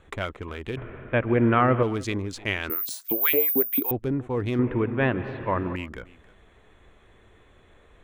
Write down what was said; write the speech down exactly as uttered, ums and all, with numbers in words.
calculated that when Narva was in his hands, the way would be open for him to advance on Riga.